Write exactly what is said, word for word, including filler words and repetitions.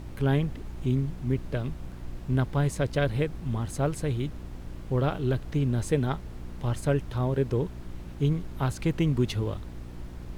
ᱠᱞᱟᱭᱮᱱᱴ, "ᱤᱧ ᱢᱤᱫᱴᱟᱝ ᱱᱟᱯᱟᱭ ᱥᱟᱪᱟᱨᱦᱮᱫ ᱢᱟᱨᱥᱟᱞ ᱥᱟᱹᱦᱤᱡ ᱚᱲᱟᱜ ᱞᱟᱹᱠᱛᱤ ᱱᱟᱥᱮᱱᱟᱜ ᱯᱟᱨᱥᱟᱞ ᱴᱷᱟᱶ ᱨᱮᱫᱚ ᱤᱧ ᱟᱥᱠᱮᱛᱤᱧ ᱵᱩᱡᱷᱟᱹᱣᱟ ᱾"